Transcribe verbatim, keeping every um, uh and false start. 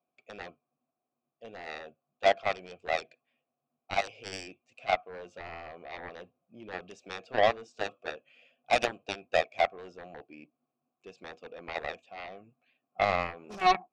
in a in a dichotomy of like, I hate capitalism, I want to, you know, dismantle all this stuff, but I don't think that capitalism will be dismantled in my lifetime. Um, Yeah.